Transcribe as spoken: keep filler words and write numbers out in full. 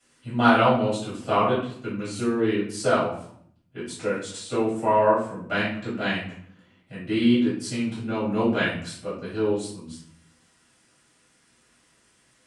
He might almost have thought it the Missouri itself. It stretched so far from bank to bank. Indeed, it seemed to know no banks but the hills themselves.